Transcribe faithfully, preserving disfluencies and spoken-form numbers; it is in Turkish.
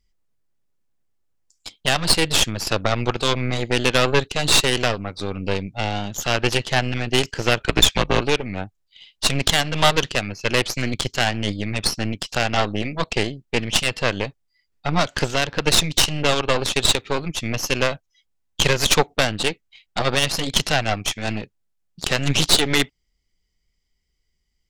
Ya ama şey düşün, mesela ben burada o meyveleri alırken şeyle almak zorundayım. Ee, sadece kendime değil, kız arkadaşıma da alıyorum ya. Şimdi kendime alırken mesela hepsinden iki tane yiyeyim, hepsinden iki tane alayım. Okey, benim için yeterli. Ama kız arkadaşım için de orada alışveriş yapıyor olduğum için mesela kirazı çok beğenecek. Ama ben hepsinden iki tane almışım. Yani kendim hiç yemeyip